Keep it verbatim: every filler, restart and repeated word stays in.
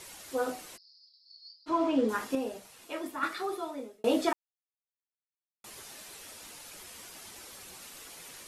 Well, Pauline that day, it was like I was all in a rage.